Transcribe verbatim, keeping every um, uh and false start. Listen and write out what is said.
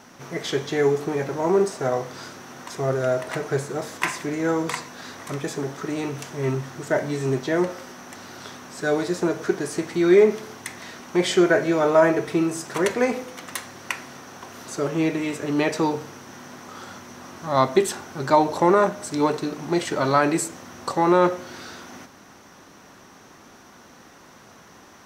extra gel with me at the moment, so for the purpose of this videos I'm just going to put it in and without using the gel. So we're just going to put the C P U in. Make sure that you align the pins correctly. So here there is a metal uh, bit, a gold corner, so you want to make sure you align this corner.